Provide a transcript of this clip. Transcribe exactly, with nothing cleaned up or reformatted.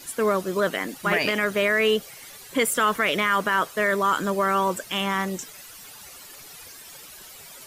it's the world we live in. White right. men are very pissed off right now about their lot in the world, and